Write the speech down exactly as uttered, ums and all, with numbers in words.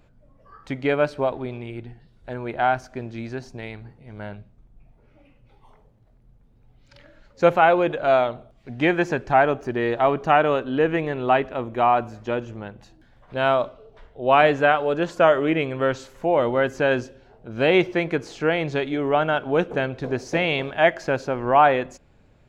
to give us what we need. And we ask in Jesus' name, amen. So if I would uh, give this a title today, I would title it Living in Light of God's Judgment. Now, why is that? We'll just start reading in verse four, where it says, "They think it strange that you run out with them to the same excess of riots